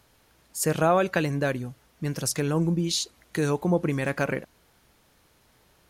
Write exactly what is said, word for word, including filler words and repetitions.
Cerraba el calendario, mientras que Long Beach quedó como primera carrera.